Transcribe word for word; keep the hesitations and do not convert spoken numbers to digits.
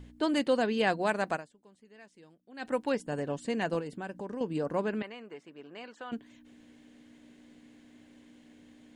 donde todavía aguarda para su consideración una propuesta de los senadores Marco Rubio, Robert Menéndez y Bill Nelson